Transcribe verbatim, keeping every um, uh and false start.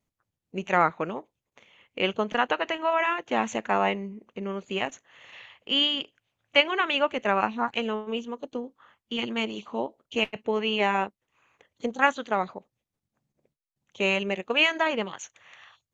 mi trabajo, ¿no? El contrato que tengo ahora ya se acaba en, en unos días y tengo un amigo que trabaja en lo mismo que tú y él me dijo que podía entrar a su trabajo, que él me recomienda y demás.